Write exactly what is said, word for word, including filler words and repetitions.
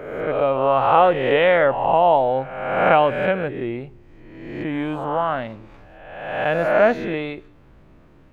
Well, how dare Paul tell Timothy to use wine? And especially